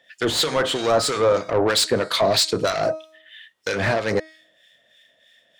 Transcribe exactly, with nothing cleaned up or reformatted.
there's so much less of a, a risk and a cost to that than having